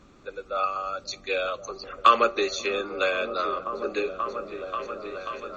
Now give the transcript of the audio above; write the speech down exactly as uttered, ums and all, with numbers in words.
的这个阿玛德钱来那阿玛德阿玛德阿玛德阿玛德。